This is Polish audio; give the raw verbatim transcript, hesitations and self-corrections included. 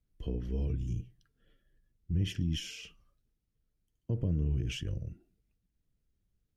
powoli. Myślisz, opanujesz ją.